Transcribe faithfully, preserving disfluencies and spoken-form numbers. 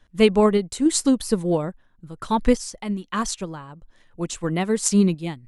They boarded two sloops of war, the Compass and the Astrolabe, which were never seen again.